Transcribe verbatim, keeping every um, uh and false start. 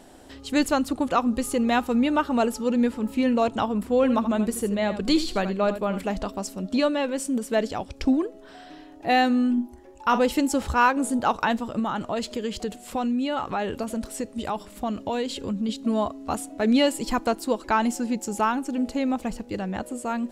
Ich will zwar in Zukunft auch ein bisschen mehr von mir machen, weil es wurde mir von vielen Leuten auch empfohlen, mach mal ein bisschen mehr über dich, weil die Leute wollen vielleicht auch was von dir mehr wissen. Das werde ich auch tun. Ähm, aber ich finde, so Fragen sind auch einfach immer an euch gerichtet von mir, weil das interessiert mich auch von euch und nicht nur, was bei mir ist. Ich habe dazu auch gar nicht so viel zu sagen zu dem Thema. Vielleicht habt ihr da mehr zu sagen.